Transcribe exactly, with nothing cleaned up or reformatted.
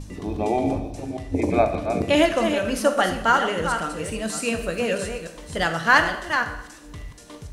Es el compromiso palpable de los campesinos cienfuegueros trabajar